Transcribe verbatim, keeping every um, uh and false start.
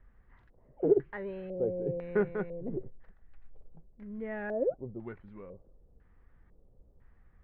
I mean... No. With the whip as well.